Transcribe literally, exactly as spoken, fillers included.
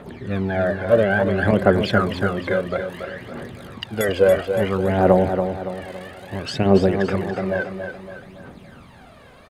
And uh, other, I mean, the helicopter sounds really good, but there's a there's a rattle. It sounds like it's coming from that